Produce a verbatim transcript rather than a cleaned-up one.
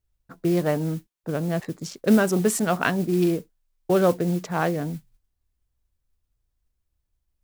Beeren. Bologna fühlt sich immer so 'n bisschen auch an wie Urlaub in Italien.